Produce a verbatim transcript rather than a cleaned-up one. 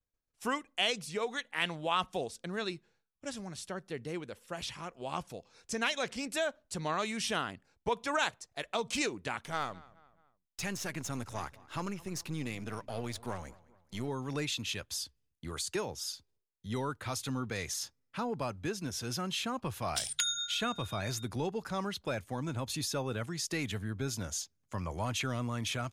Fruit, eggs, yogurt, and waffles. And really, who doesn't want to start their day with a fresh, hot waffle? Tonight, La Quinta, tomorrow you shine. Book direct at L Q dot com. Ten seconds on the clock. How many things can you name that are always growing? Your relationships, your skills, your customer base. How about businesses on Shopify? Shopify is the global commerce platform that helps you sell at every stage of your business. From the launch your online shop